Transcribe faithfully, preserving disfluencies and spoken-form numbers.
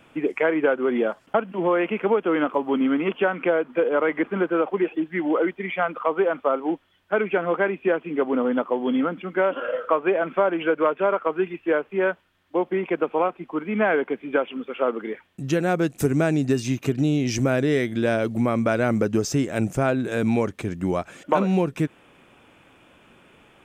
کاری دادوەریە هەردوو هۆیەکی کە بۆتەوەی نەقەڵبوونی من یەکیان کە ڕێگرتن لە تەدەخولی حیزبی بوو ئەوی تریشان قەزەی ئەنفال بوو هەرویان هۆکاری سیاسین کە بوونەوەی نەقەڵبوونی من چونکە قەزەی ئەنفالیش لە دواتارە قەزەیەکی سیاسیە بۆ پێی کە دەسەڵاتی کوردی ناوێت کەسی جاشن مستەشار بگرێ. جەنابەت فەرمانی دەستگیرکردنی ژمارەیەک لە گومانباران بە دۆسەی ئەنفال مۆر کردووە. ئەم مۆرکرد